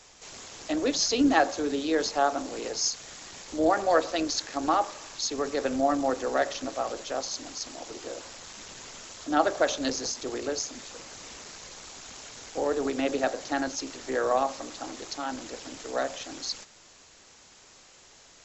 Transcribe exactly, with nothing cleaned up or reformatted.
And we've seen that through the years, haven't we? As more and more things come up, see, we're given more and more direction about adjustments in what we do. And now the question is, is do we listen to it? Or do we maybe have a tendency to veer off from time to time in different directions?